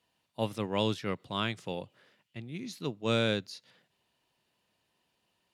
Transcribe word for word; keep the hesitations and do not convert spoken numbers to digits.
of the roles you're applying for, and use the words